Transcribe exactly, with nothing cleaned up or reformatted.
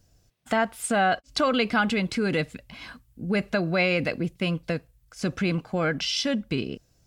That's uh, totally counterintuitive with the way that we think the Supreme Court should be.